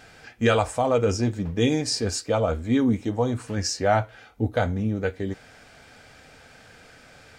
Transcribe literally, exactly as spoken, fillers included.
E ela fala das evidências que ela viu e que vão influenciar o caminho daquele